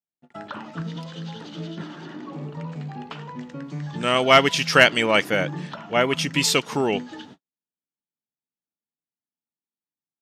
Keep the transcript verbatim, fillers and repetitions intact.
No, why would you trap me like that? Why would you be so cruel?